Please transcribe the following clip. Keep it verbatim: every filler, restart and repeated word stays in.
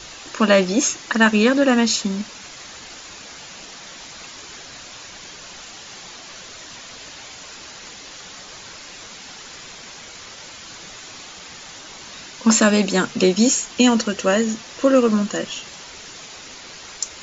pour la vis à l'arrière de la machine. Conservez bien les vis et entretoises pour le remontage.